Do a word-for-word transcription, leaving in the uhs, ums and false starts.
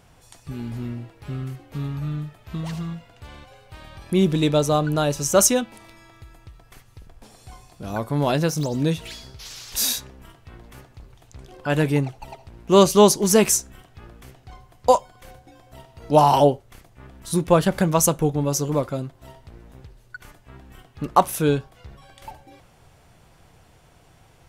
Mhm, mhm, mhm, mhm. Mini-Belebersamen, nice. Was ist das hier? Ja, können wir einsetzen, warum nicht? Pff. Weitergehen. Los, los, U sechs. Oh. Wow. Super, ich habe kein Wasser-Pokémon, was da rüber kann. Ein Apfel.